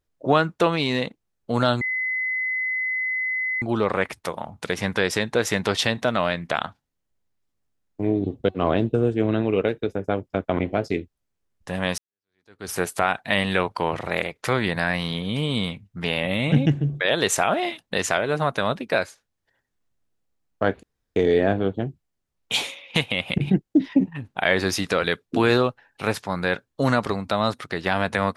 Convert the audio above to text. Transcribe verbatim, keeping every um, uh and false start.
¿Cuánto mide un ángulo recto? Trescientos sesenta, ciento ochenta, noventa. Uh, pues noventa eso sí es un ángulo recto, está, está, está- está muy fácil. Déjeme decirle que usted está en lo correcto. Bien ahí. Bien. Vea, le sabe. Le sabe las matemáticas. Para que, que veas, socio. A ver, Sosito, ¿le puedo responder una pregunta más? Porque ya me tengo